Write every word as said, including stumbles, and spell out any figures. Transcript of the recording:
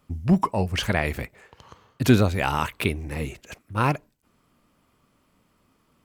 boek over schrijven. En toen dacht ik, ja, kind, nee. Maar